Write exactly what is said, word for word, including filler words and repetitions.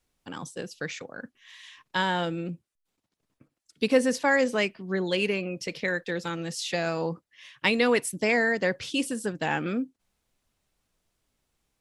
else's for sure. Um, because as far as like relating to characters on this show, I know it's there, there are pieces of them